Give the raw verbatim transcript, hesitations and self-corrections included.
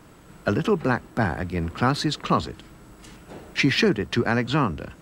a little black bag in Klaus's closet. She showed it to Alexander.